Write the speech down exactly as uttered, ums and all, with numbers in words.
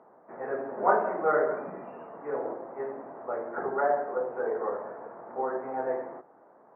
And if once you learn each, you know, in like correct, let's say, or organic